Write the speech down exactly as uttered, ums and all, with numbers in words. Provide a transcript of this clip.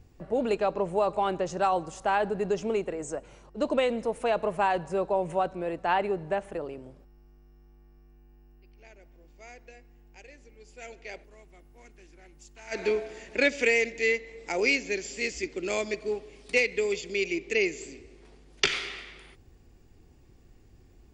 A República aprovou a Conta Geral do Estado de dois mil e treze. O documento foi aprovado com o voto maioritário da Frelimo. Declaro aprovada a resolução que aprova a Conta Geral do Estado referente ao exercício econômico de dois mil e treze.